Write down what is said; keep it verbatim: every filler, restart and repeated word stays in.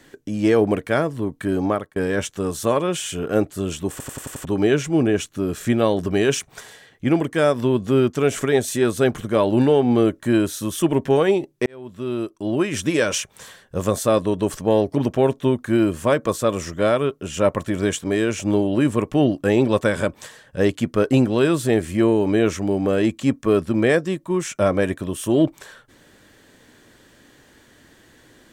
E é o mercado que marca estas horas, antes do, do mesmo, neste final de mês. E no mercado de transferências em Portugal, o nome que se sobrepõe é o de Luís Dias, avançado do Futebol Clube do Porto, que vai passar a jogar, já a partir deste mês, no Liverpool, em Inglaterra. A equipa inglesa enviou mesmo uma equipa de médicos à América do Sul,